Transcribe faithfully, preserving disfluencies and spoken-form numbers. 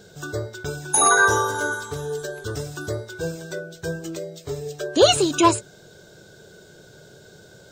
Daisy dressed